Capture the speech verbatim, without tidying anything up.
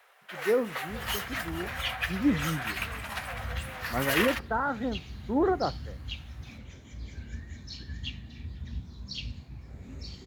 que Deus diz que é divisível. Mas aí está a aventura da fé.